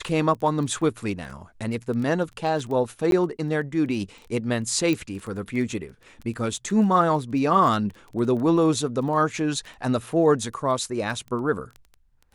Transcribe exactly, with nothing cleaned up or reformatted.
came up on them swiftly now, and if the men of Caswell failed in their duty, it meant safety for the fugitive, because two miles beyond were the willows of the marshes and the fords across the Asper River.